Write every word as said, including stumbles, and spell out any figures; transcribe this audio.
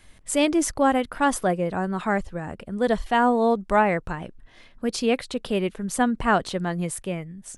Sandy squatted cross-legged on the hearth-rug and lit a foul old briar pipe, which he extricated from some pouch among his skins.